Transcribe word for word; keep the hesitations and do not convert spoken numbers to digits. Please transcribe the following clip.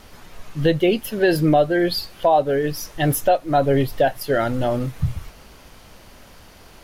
The dates of his mother's, father's, and stepmother's deaths are unknown.